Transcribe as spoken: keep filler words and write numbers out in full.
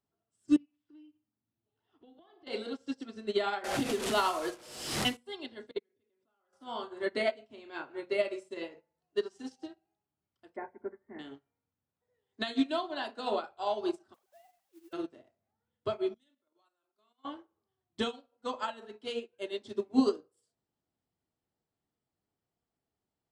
Sweet, sweet. Well, one day, little sister was in the yard picking flowers and singing her favorite picking flower song, and her daddy came out, and her daddy said, little sister, I've got to go to town. Now, you know when I go, I always come back. You know that. But remember, while I'm gone, don't go out of the gate and into the woods.